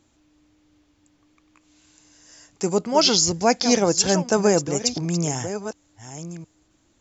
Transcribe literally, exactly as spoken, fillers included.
ты вот можешь заблокировать рен тв блядь у меня